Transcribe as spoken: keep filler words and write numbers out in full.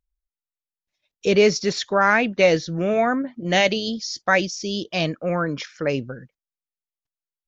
It is described as warm, nutty, spicy, and orange flavored.